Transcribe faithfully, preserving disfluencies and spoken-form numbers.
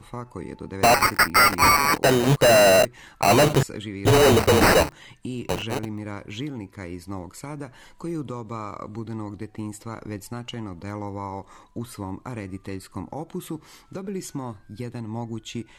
koji je do devedesetih živi i Želimira Žilnika iz Novog Sada, koji u doba Budanovog detinjstva već značajno delovao u svom rediteljskom opusu, dobili smo jedan mogući